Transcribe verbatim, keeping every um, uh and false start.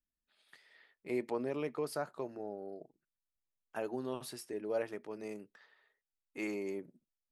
Eh, ponerle cosas como algunos este, lugares le ponen eh,